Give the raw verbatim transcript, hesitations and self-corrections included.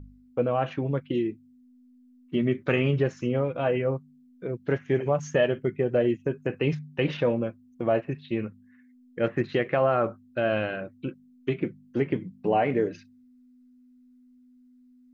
quando eu acho uma que, que me prende, assim, eu, aí eu, eu prefiro uma série, porque daí você tem, tem chão, né? Você vai assistindo. Eu assisti aquela é, Peaky Peaky Blinders.